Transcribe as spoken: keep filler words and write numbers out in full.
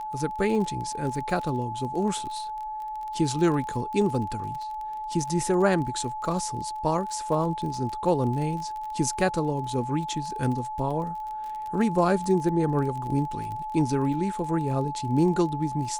the paintings and the catalogues of Ursus, his lyrical inventories, his dithyrambics of castles, parks, fountains, and colonnades, his catalogues of riches and of power, revived in the memory of Gwynplaine, in the relief of reality mingled with mystery.